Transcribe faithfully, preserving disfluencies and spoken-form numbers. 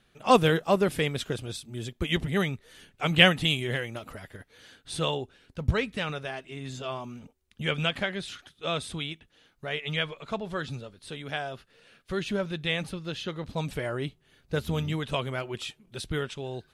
other other famous Christmas music, but you're hearing, I'm guaranteeing you're hearing Nutcracker. So the breakdown of that is um, you have Nutcracker uh, Suite, right? And you have a couple versions of it. So you have, first you have the Dance of the Sugar Plum Fairy. That's the one you were talking about, which the spiritual